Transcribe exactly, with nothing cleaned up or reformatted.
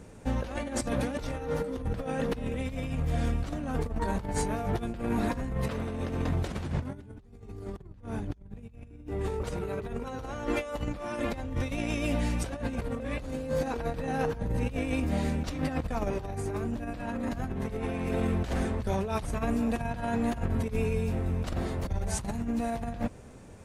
Tanya sekejap ku berdiri, ku lakukan sepenuh hati. Siang dan malam yang berganti, selingkuh ini tak ada arti jika kaulah sandaran hati. Kaulah sandaran hati, kau sandaran